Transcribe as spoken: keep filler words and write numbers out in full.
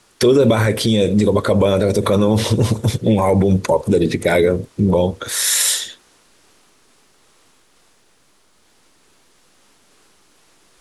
Toda barraquinha de Copacabana tava tocando um, um álbum pop da Lady Gaga. Bom.